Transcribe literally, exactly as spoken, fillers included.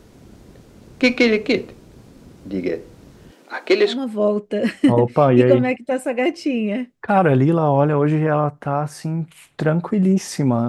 Que que que? Diga. Aqueles... Dá uma volta. Opa, e, e aí? Como é que tá essa gatinha? Cara, a Lila, olha, hoje ela tá assim, tranquilíssima.